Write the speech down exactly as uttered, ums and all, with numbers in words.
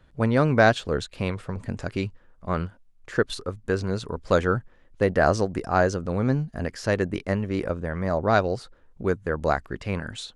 When young bachelors came from Kentucky on trips of business or pleasure, they dazzled the eyes of the women and excited the envy of their male rivals with their black retainers.